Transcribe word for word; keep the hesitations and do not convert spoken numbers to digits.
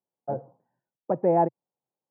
but they added